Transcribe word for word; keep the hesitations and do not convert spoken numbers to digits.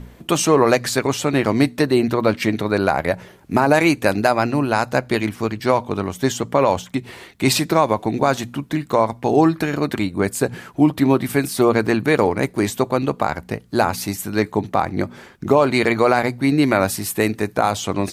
Solo l'ex rossonero mette dentro dal centro dell'area, ma la rete andava annullata per il fuorigioco dello stesso Paloschi, che si trova con quasi tutto il corpo oltre Rodriguez, ultimo difensore del Verona, e questo quando parte l'assist del compagno. Gol irregolare quindi, ma l'assistente Tasso non